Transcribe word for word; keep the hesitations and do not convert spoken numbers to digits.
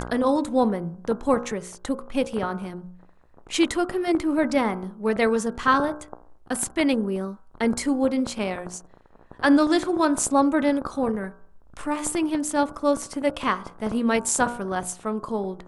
an old woman, the portress, took pity on him. She took him into her den, where there was a pallet, a spinning wheel, and two wooden chairs, and the little one slumbered in a corner, pressing himself close to the cat that he might suffer less from cold.